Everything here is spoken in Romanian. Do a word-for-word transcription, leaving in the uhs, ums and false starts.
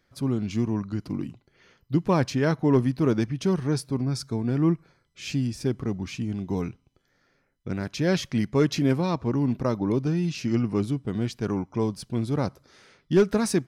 în jurul gâtului. După aceea, cu o lovitură de picior, răsturnă scăunelul și se prăbuși în gol. În aceeași clipă, cineva apăru în pragul odăii și îl văzu pe meșterul Claude spânzurat. El trase